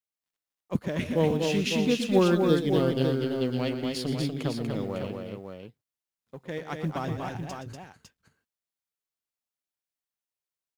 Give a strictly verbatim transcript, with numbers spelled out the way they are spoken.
Okay. Well, she she gets word that you know there there, there might be some heat coming her way. Okay, I can buy that.